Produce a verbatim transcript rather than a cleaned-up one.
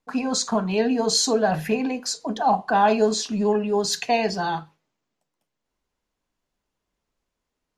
Lucius Cornelius Sulla Felix und auch Gaius Iulius Caesar.